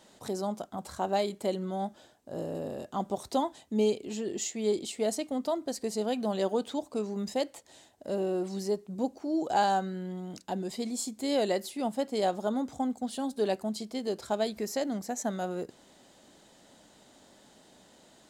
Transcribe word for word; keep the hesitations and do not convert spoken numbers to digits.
représente un travail tellement euh, important, mais je, je, suis, je suis assez contente parce que c'est vrai que dans les retours que vous me faites, euh, vous êtes beaucoup à, à me féliciter là-dessus en fait et à vraiment prendre conscience de la quantité de travail que c'est, donc ça, ça m'a...